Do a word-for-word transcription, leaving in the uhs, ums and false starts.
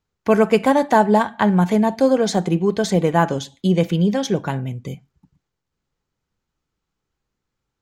por lo que cada tabla almacena todos los atributos heredados y definidos localmente.